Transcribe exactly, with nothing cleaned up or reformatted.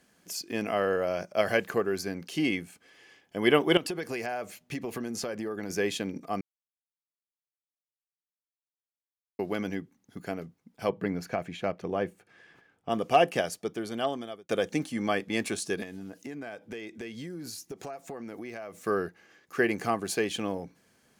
It's in our uh, our headquarters in Kyiv, and we don't we don't typically have people from inside the organization on. Women who who kind of help bring this coffee shop to life on the podcast, but there's an element of it that I think you might be interested in, in that they they use the platform that we have for creating conversational